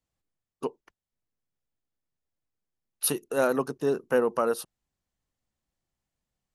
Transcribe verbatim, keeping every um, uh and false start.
Co- Sí, eh, lo que te, pero para eso